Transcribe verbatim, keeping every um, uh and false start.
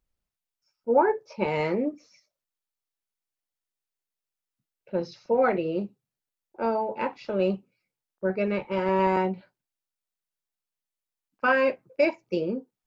four tenths plus forty. Oh, actually, we're going to add five fifty.